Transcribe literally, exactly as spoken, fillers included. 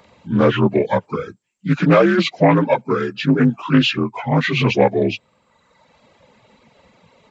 measurable upgrade. You can now use Quantum Upgrade to increase your consciousness levels